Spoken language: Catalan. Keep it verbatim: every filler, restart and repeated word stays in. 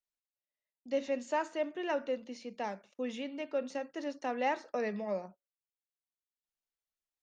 Defensà sempre l'autenticitat, fugint de conceptes establerts o de moda.